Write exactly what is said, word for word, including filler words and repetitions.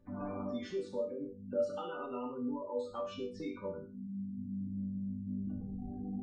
Sie schlussfolgern, dass alle Alarme nur aus Abschnitt C kommen.